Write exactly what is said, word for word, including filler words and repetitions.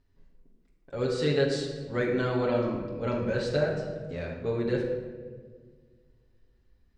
I would say that's right now what I'm what I'm best at. Yeah. But we def